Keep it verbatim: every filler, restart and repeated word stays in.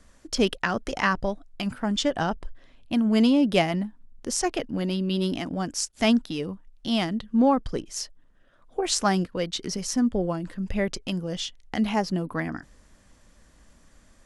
Take out the apple and crunch it up, and whinny again, the second whinny meaning at once thank you and more please. Horse language is a simple one compared to English and has no grammar.